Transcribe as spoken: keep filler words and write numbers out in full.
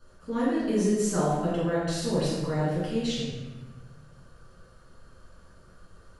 Climate is itself a direct source of gratification.